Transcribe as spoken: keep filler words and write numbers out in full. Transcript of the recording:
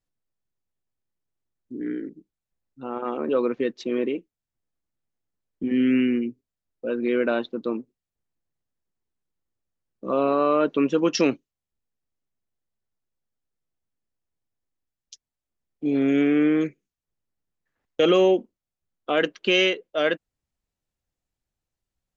हम्म। हाँ ज्योग्राफी अच्छी है मेरी। हम्म। बस गई बेटा आज तो तुम। अ, तुमसे पूछूं। हम्म। चलो। अर्थ के अर्थ